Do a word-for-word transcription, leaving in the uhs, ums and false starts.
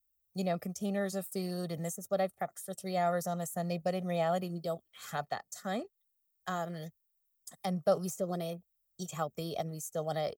you know, containers of food, and this is what I've prepped for three hours on a Sunday. But in reality, we don't have that time. Um, and but we still want to eat healthy, and we still want to